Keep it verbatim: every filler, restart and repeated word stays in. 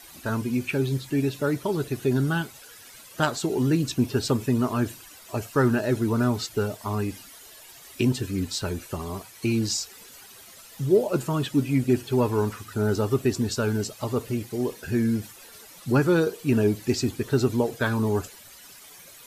down, but you've chosen to do this very positive thing, and that that sort of leads me to something that I've I've thrown at everyone else that I've interviewed so far, is what advice would you give to other entrepreneurs, other business owners, other people who, whether, you know, this is because of lockdown or